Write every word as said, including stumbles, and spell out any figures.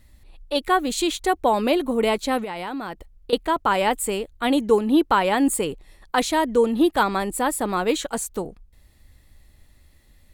एका विशिष्ट पॉमेल घोड्याच्या व्यायामात एका पायाचे आणि दोन्ही पायांचे अशा दोन्ही कामांचा समावेश असतो.